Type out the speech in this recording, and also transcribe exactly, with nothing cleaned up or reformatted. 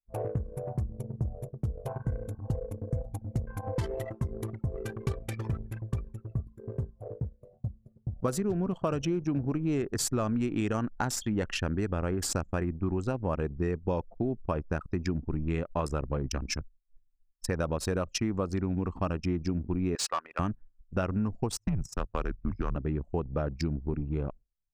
وزیر امور خارجه جمهوری اسلامی ایران عصر یکشنبه برای سفری دو روزه وارد باکو پایتخت جمهوری آذربایجان شد. سید عباس عراقچی وزیر امور خارجه جمهوری اسلامی ایران در نخستین سفر دوجانبه خود به جمهوری